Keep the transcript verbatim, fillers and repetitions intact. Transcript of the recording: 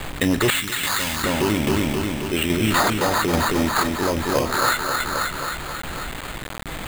In addition to song Bleed, was released after long